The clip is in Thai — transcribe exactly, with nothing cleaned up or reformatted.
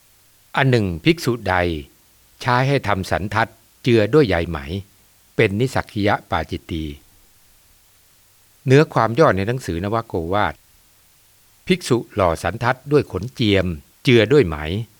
อันหนึ่งภิกษุใดใช้ให้ทำสันทัดเจือด้วยใยไหมเป็นนิสักขิยะปาจิตตีเนื้อความย่อในหนังสือนวโกวาทภิกษุหล่อสันทัดด้วยขนเจียมเจือด้วยไหม